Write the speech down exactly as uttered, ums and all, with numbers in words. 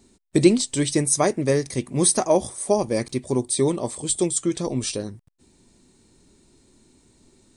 Bedingt durch den Zweiten Weltkrieg musste auch Vorwerk die Produktion auf Rüstungsgüter umstellen.